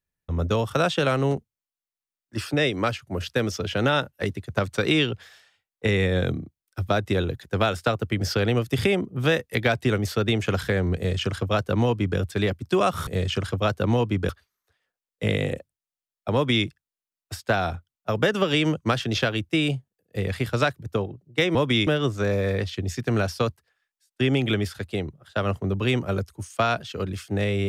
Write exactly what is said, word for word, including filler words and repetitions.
המדור החדש שלנו, לפני משהו כמו שתים עשרה שנה, הייתי כתב צעיר, עבדתי על כתבה על סטארט-אפים ישראלים מבטיחים, והגעתי למשרדים שלכם, של חברת המובי בהרצליה פיתוח, של חברת המובי. המובי עשתה הרבה דברים, מה שנשאר איתי, הכי חזק בתור גיים מובי, זה שניסיתם לעשות סטרימינג למשחקים. עכשיו אנחנו מדברים על התקופה שעוד לפני